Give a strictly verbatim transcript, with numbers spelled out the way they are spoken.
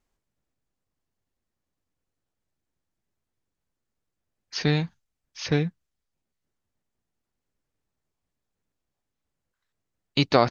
Sí, sí. Y todo